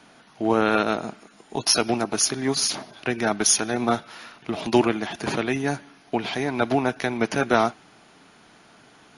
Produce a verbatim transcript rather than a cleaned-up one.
وقدس أبونا باسيليوس رجع بالسلامة لحضور الاحتفالية، والحقيقة أن أبونا كان متابع